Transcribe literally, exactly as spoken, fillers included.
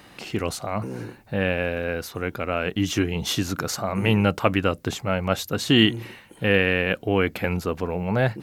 ヒロさん、うんえー、それから伊集院静香さん、うん、みんな旅立ってしまいましたし、うんえー、大江健三郎もね、